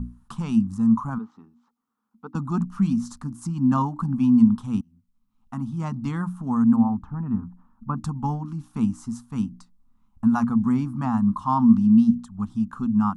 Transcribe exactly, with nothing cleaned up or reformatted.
caves and crevices, but the good priest could see no convenient cave, and he had therefore no alternative but to boldly face his fate, and like a brave man calmly meet what he could not